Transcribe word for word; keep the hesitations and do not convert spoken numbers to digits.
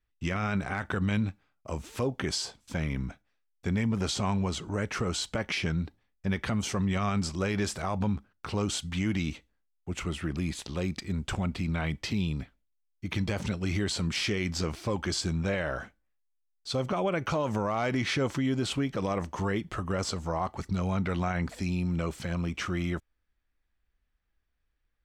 Jan Ackerman of Focus fame. The name of the song was Retrospection, and it comes from Jan's latest album, Close Beauty, which was released late in twenty nineteen. You can definitely hear some shades of Focus in there. So I've got what I call a variety show for you this week. A lot of great progressive rock with no underlying theme, no family tree.